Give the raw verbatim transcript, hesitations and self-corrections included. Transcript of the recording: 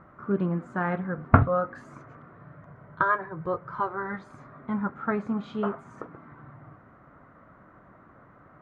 including inside her books, on her book covers, and her pricing sheets.